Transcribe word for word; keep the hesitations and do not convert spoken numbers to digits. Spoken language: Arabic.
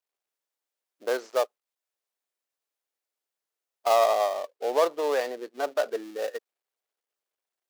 بالضبط. آه، وبرضه يعني بيتنبأ بال